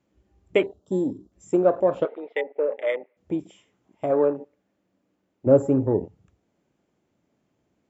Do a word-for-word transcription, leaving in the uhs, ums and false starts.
Teck Kee, Singapore Shopping Centre and Peacehaven Nursing Home.